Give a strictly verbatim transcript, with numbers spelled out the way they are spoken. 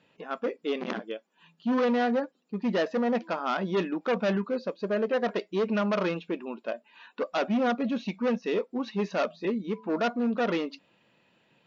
यहाँ पे एन आ गया। क्यों एन आ गया? क्योंकि जैसे मैंने कहा ये लुकअप वैल्यू को सबसे पहले क्या करते हैं, एक नंबर रेंज पे ढूंढता है। तो अभी यहाँ पे जो सीक्वेंस है उस हिसाब से ये प्रोडक्ट नेम का रेंज